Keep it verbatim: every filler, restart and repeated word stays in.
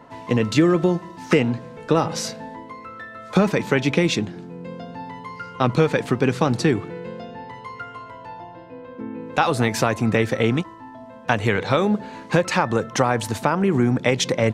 in a durable, thin glass. Perfect for education. And perfect for a bit of fun too. That was an exciting day for Amy. And here at home, her tablet drives the family room edge to edge